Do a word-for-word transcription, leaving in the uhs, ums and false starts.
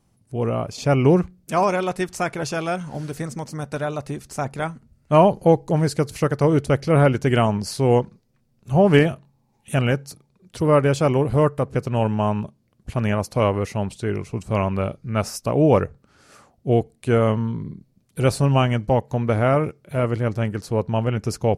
våra källor. Ja, relativt säkra källor. Om det finns något som heter relativt säkra. Ja, och om vi ska försöka ta och utveckla det här lite grann så har vi enligt trovärdiga källor hört att Peter Norman planeras ta över som styrelseordförande nästa år. Och um, resonemanget bakom det här är väl helt enkelt så att man vill inte skapa